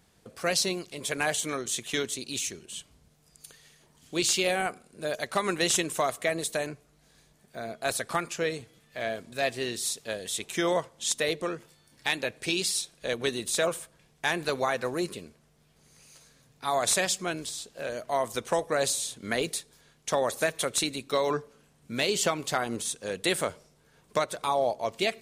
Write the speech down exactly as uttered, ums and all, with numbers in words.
Pressing international security issues. We share a common vision for Afghanistan uh, as a country uh, that is uh, secure, stable, and at peace uh, with itself and the wider region. Our assessments uh, of the progress made towards that strategic goal may sometimes uh, differ, but our objective